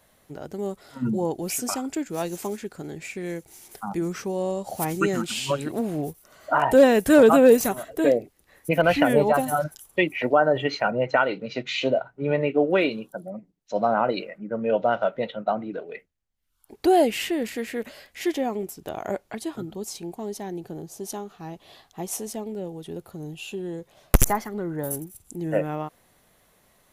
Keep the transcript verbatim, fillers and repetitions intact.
的。那么我我思乡最主要一个方式可能是，比如说怀念食物，对，特别特别想，对，你可能想念家乡，最直观的是想念家里那些吃的，因为那个味你可能走到哪里你都没有办法变成当地的味。对，是是是是这样子的，而而且很多情况下，你可能思乡还还思乡的，我觉得可能是家乡的人，你明白吗？